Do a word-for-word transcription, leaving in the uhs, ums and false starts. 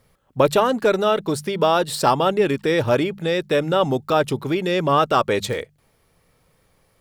બચાન કરનાર કુસ્તીબાજ સામાન્ય રીતે હરીફને તેમના મુક્કા ચૂકવીને મ્હાત આપે છે.